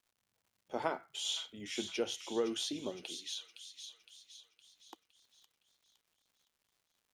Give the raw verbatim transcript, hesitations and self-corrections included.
Perhaps you should just grow sea monkeys.